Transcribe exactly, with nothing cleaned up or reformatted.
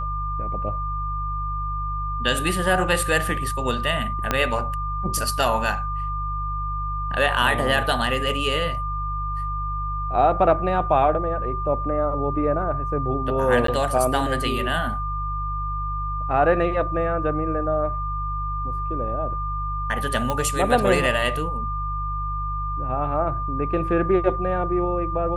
क्या पता। दस बीस हजार रुपए स्क्वायर फीट किसको बोलते हैं, अबे बहुत सस्ता होगा। अबे आठ हजार हाँ। तो हमारे इधर ही है। आ, पर अपने यहाँ पहाड़ में यार, एक तो अपने यहाँ वो भी है ना ऐसे भू तो पहाड़ में तो वो और सस्ता कानून होना है चाहिए कि, ना। अरे नहीं अपने यहाँ जमीन लेना मुश्किल है यार। अरे तो जम्मू कश्मीर में मतलब थोड़ी रह मैं, रहा है तू। हाँ हाँ लेकिन फिर भी अपने यहाँ भी वो एक बार वो